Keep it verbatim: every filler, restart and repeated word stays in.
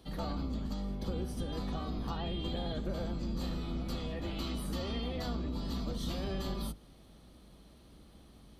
Komm, tröste, komm, heile, benimm mir die Seelen und schön.